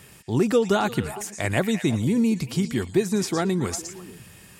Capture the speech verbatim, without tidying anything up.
legal documents, and everything you need to keep your business running with